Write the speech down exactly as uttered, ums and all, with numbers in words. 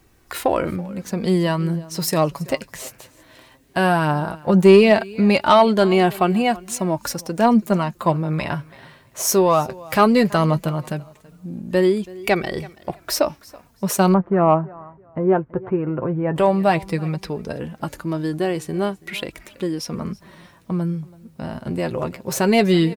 form liksom, i en social kontext. Uh, och det med all den erfarenhet som också studenterna kommer med, så kan det ju inte annat än att det berika mig också. Och sen att jag hjälper till och ger dem verktyg och metoder att komma vidare i sina projekt blir ju som en, om en, en dialog. Och sen är vi ju